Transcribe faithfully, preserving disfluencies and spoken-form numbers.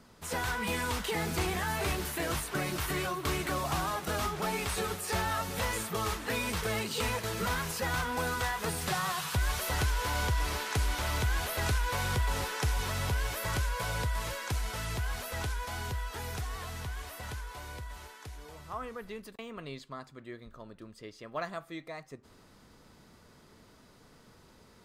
Time you can't deny Enfield, Springfield, we go all the way to top. This will be the year, my time will never stop. How are you doing today? My name is Martin, but you can call me Doomtasty, and what I have for you guys today